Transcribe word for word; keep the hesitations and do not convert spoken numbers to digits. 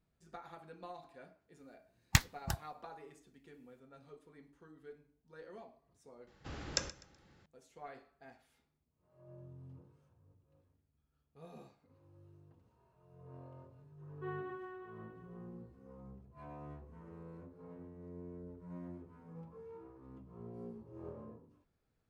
It's about having a marker, isn't it? About how bad it is to begin with, and then hopefully improving later on. So let's try F. Oh.